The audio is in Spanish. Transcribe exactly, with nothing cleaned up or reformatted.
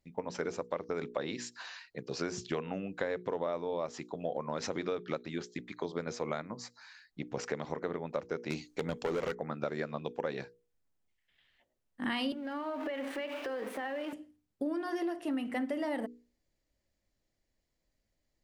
conocer esa parte del país. Entonces yo nunca he probado así como, o no he sabido de platillos típicos venezolanos, y pues qué mejor que preguntarte a ti, ¿qué me puedes recomendar ya andando por allá? Ay, no, perfecto. ¿Sabes? Uno de los que me encanta, la verdad,